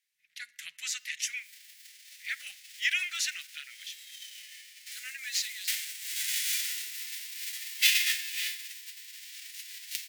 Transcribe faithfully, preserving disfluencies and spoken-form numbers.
그냥 덮어서 대충 회복 이런 것은 없다는 것입니다. 하나님의 세계에서는